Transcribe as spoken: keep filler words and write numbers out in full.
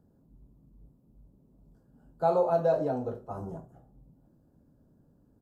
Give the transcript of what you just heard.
Kalau ada yang bertanya,